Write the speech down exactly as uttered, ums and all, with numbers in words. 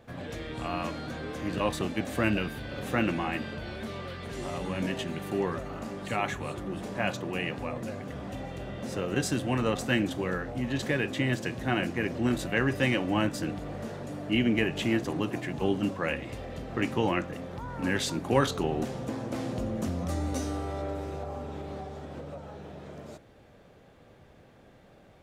Uh, he's also a good friend of a friend of mine, uh, who I mentioned before, uh, Joshua, who passed away a while back. So this is one of those things where you just get a chance to kind of get a glimpse of everything at once, and you even get a chance to look at your golden prey. Pretty cool, aren't they? And there's some coarse gold.